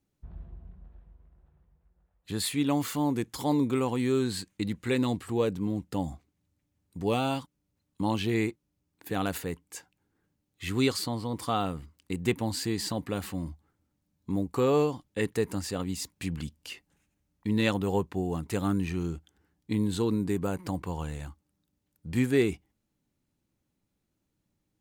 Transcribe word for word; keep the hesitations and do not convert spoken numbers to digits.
Je suis l'enfant des Trente Glorieuses et du plein emploi de mon temps. Boire, manger, faire la fête. Jouir sans entrave et dépenser sans plafond. Mon corps était un service public. Une aire de repos, un terrain de jeu, une zone débat temporaire. Buvez,